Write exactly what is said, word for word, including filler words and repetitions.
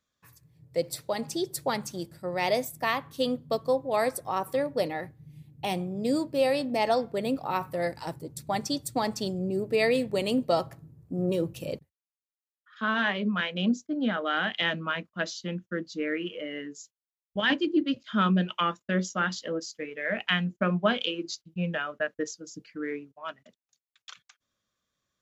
The twenty twenty Coretta Scott King Book Awards author winner and Newbery Medal winning author of the twenty twenty Newbery winning book, New Kid. Hi, my name's Daniela, and my question for Jerry is, why did you become an author slash illustrator, and from what age did you know that this was the career you wanted?